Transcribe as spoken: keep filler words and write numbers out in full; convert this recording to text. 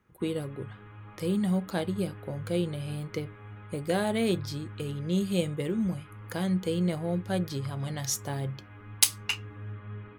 kwiragura taineho kariya kwonka aineho entebe. Egaari egi eine ihembe rimwe kandi teineho mpagi hamwe na sitaadi.